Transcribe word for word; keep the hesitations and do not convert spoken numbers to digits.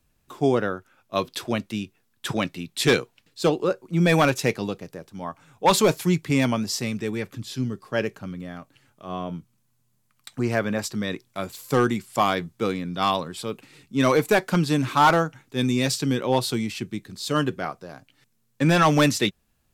quarter of twenty twenty-two. So you may want to take a look at that tomorrow. Also at three p.m. on the same day, we have consumer credit coming out. Um, we have an estimate of thirty-five billion dollars. So, you know, if that comes in hotter than the estimate, also you should be concerned about that. And then on Wednesday,